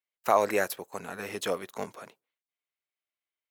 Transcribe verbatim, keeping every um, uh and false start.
فعالیت بکنه علیه جاوید کمپانی.